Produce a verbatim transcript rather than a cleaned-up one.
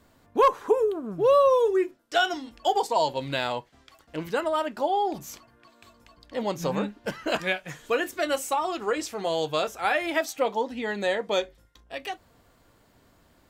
Woohoo! Woo! We've done them, almost all of them now. And we've done a lot of golds. And one silver. Mm-hmm. Yeah. But it's been a solid race from all of us. I have struggled here and there, but I got